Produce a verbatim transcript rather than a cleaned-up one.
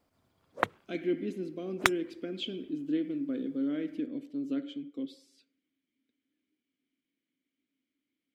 Agribusiness boundary expansion is driven by a variety of transaction costs.